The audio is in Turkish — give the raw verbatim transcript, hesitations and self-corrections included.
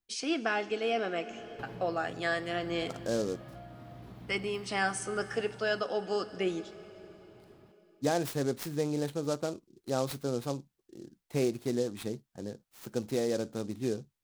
şeyi belgeleyememek olan, yani hani Evet. dediğim şey aslında kriptoya da o bu değil. Yani sebepsiz zenginleşme zaten yanlış hatırlamıyorsam e, tehlikeli bir şey. Hani sıkıntıya yaratabiliyor.